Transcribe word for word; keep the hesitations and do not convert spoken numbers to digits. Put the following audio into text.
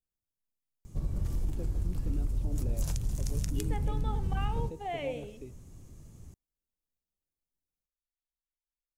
Isso é tão normal, véi.